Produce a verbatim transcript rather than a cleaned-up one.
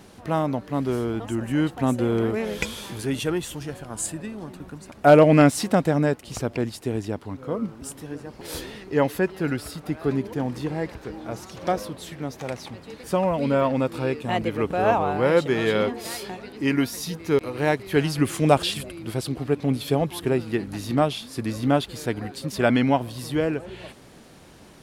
Plein, dans plein de, de lieux, plein de... Oui, oui. Vous avez jamais songé à faire un C D ou un truc comme ça ? Alors on a un site internet qui s'appelle hysteresia point com. Hysteresia point com. Et en fait le site est connecté en direct à ce qui passe au-dessus de l'installation. Ça on a, on a travaillé avec un, un développeur, développeur web et, euh, et le site réactualise le fond d'archives de façon complètement différente puisque là il y a des images, c'est des images qui s'agglutinent, c'est la mémoire visuelle.